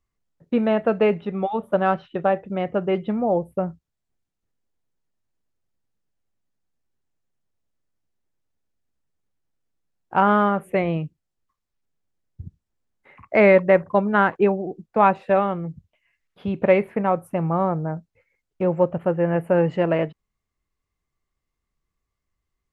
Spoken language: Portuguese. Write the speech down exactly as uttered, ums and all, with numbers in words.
Pimenta dedo de moça, né? Eu acho que vai pimenta dedo de moça. Ah, sim. É, deve combinar. Eu tô achando que para esse final de semana eu vou estar fazendo essa geleia